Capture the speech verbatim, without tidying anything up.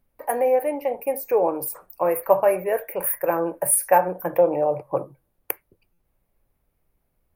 Aneurin Jenkins Jones oedd cyhoeddi'r cylchgrawn ysgafn a doniol hwn.